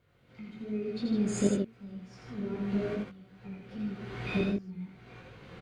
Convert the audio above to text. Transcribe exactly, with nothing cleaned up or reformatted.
And reaching a safe place, Wanda and Birkin had his map.